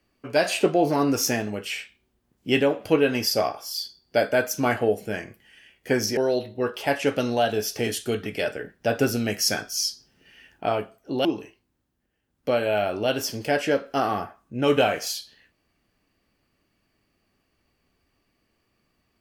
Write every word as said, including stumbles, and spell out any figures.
Vegetables on the sandwich, you don't put any sauce. That That's my whole thing. Because the world where ketchup and lettuce taste good together. That doesn't make sense. Uh, le- but uh, lettuce and ketchup, uh-uh. No dice.